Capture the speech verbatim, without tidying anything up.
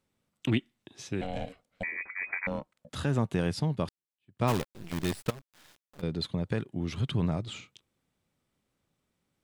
Oui, c'est très intéressant parce que tu parles du destin euh, de ce qu'on appelle o Returnado.